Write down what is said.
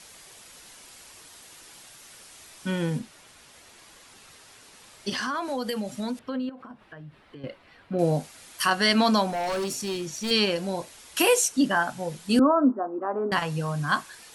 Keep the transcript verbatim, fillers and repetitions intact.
うん。いや、もうでも本当に良かった行って。もう食べ物も美味しいし、もう景色がもう日本じゃ見られないような